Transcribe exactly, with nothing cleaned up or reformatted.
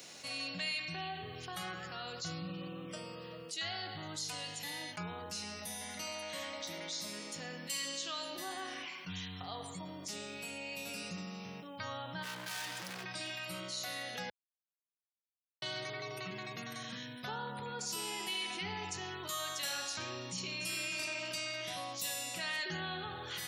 没办法靠近，绝不是太迫切，只是贪恋窗外好风景。我慢慢地迷失了，仿佛是你贴着我脚倾听，睁开了